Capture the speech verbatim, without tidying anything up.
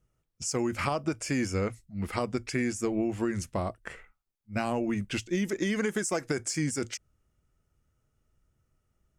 So we've had the teaser, and we've had the tease that Wolverine's back. Now we just, even even if it's like the teaser